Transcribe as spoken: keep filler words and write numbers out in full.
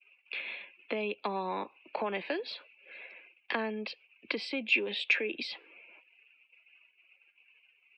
They are conifers and deciduous trees.